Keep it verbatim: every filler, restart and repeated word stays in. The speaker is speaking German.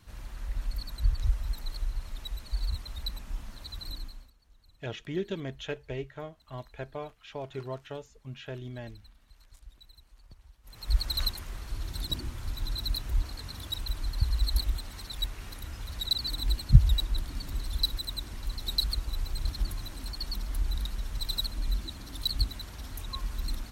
Er spielte mit Chet Baker, Art Pepper, Shorty Rogers und Shelly Manne.